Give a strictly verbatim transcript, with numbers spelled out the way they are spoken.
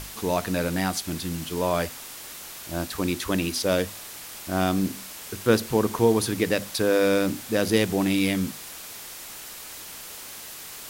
like in that announcement in July uh, twenty twenty. So um, the first port of call was to get that uh, those airborne E M